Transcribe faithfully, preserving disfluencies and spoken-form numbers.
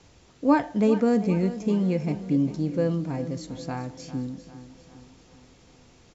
What label do you think you have been given by the society?